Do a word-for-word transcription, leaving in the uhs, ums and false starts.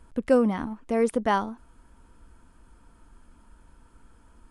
But go now, there is the bell.